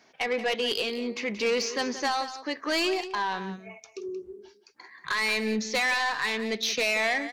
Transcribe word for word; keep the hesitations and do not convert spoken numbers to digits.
everybody introduce themselves quickly. Um, I'm Sarah. I'm the chair